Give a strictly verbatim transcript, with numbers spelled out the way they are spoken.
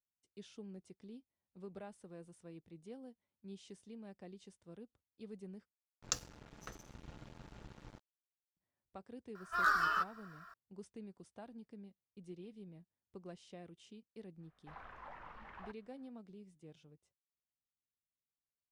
и шумно текли, выбрасывая за свои пределы неисчислимое количество рыб и водяных. Покрытые высокими травами, густыми кустарниками и деревьями, поглощая ручьи и родники. Берега не могли их сдерживать.